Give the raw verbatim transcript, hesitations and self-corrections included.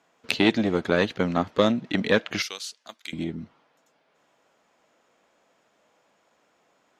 Paket lieber gleich beim Nachbarn im Erdgeschoss abgegeben.